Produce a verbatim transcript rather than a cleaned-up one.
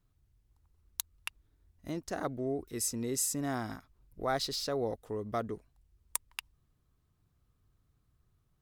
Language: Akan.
Ntaaboo esinasini a wɔahyehyɛ wɔ koroba do.